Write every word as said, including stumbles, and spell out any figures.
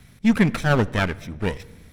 You can call it that if you wish.